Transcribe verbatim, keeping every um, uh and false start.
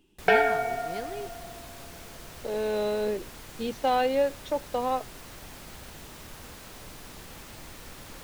Ee, İsa'yı çok daha